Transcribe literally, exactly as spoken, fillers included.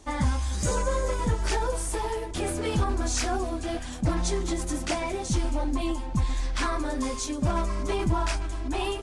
Move a little closer, kiss me on my shoulder. Want you just as bad as you want me. I'ma let you walk me, walk me.